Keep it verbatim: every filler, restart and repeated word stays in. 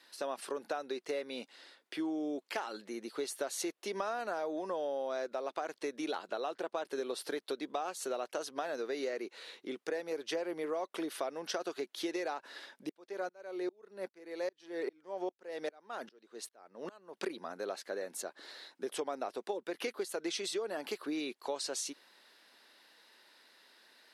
Stiamo affrontando i temi più caldi di questa settimana. Uno è dalla parte di là, dall'altra parte dello stretto di Bass, dalla Tasmania, dove ieri il premier Jeremy Rockcliffe ha annunciato che chiederà di poter andare alle urne per eleggere il nuovo premier a maggio di quest'anno, un anno prima della scadenza del suo mandato. Paul, perché questa decisione? Anche qui cosa si